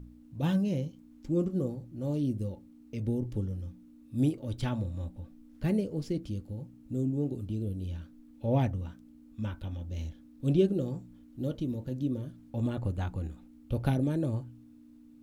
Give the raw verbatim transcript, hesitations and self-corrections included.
Bang'e thuondno noidho e bor polono mi ochamo moko. Kane osetieko, noluongo ondiegno niya, owadwa, maka maber. Ondiegno notimo ka gima omako dhakono. To kar mano,